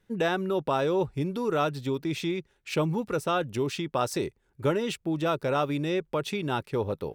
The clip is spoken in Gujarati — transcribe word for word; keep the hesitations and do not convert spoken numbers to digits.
ડેમનો પાયો હિન્દુ રાજજ્યોતિષી શંભુપ્રસાદ જોશી પાસે, ગણેશ પૂજા કરાવીને, પછી નાંખ્યો હતો.